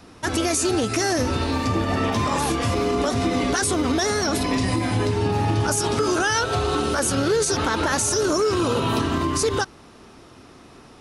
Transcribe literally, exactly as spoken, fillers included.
Tinggal sini ke? Pasal mas, pasal kurang, pasal lu sepa pasal, sepa.